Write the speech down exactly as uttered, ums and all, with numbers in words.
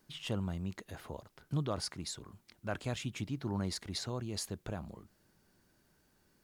cel mai mic efort. Nu doar scrisul, dar chiar și cititul unei scrisori este prea mult.